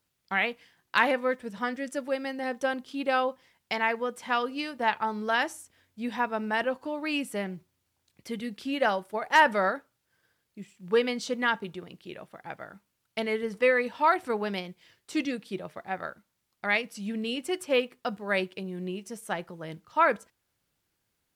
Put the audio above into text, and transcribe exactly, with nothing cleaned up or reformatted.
All right. I have worked with hundreds of women that have done keto, and I will tell you that unless you have a medical reason to do keto forever, you, women should not be doing keto forever. And it is very hard for women to do keto forever. All right. So you need to take a break and you need to cycle in carbs.